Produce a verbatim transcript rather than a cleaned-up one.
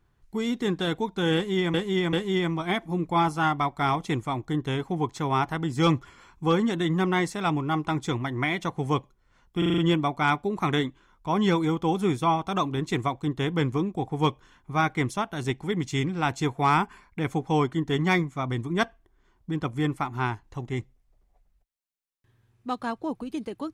Quỹ tiền tệ quốc tế I M F hôm qua ra báo cáo triển vọng kinh tế khu vực châu Á-Thái Bình Dương với nhận định năm nay sẽ là một năm tăng trưởng mạnh mẽ cho khu vực. Tuy nhiên, báo cáo cũng khẳng định có nhiều yếu tố rủi ro tác động đến triển vọng kinh tế bền vững của khu vực và kiểm soát đại dịch cô vít mười chín là chìa khóa để phục hồi kinh tế nhanh và bền vững nhất. Biên tập viên Phạm Hà thông tin. Báo cáo của Quỹ tiền tệ quốc